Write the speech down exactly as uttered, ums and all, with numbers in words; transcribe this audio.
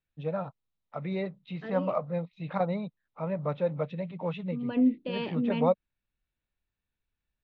मुझे ना अभी ये चीज से हम अरे अपने सीखा नहीं, हमने बच बचने की कोशिश नहीं की, क्योंकि मंटे फ्यूचर बहुत